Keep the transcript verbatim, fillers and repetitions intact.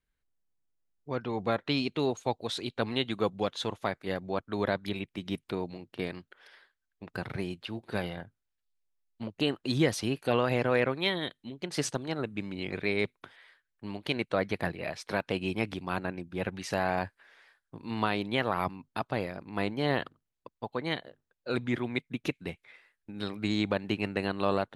Waduh, berarti itu fokus itemnya juga buat survive ya, buat durability gitu mungkin. Ngeri juga ya. Mungkin iya sih, kalau hero-heronya mungkin sistemnya lebih mirip. Mungkin itu aja kali ya, strateginya gimana nih biar bisa mainnya lam, apa ya, mainnya pokoknya lebih rumit dikit deh dibandingin dengan Lola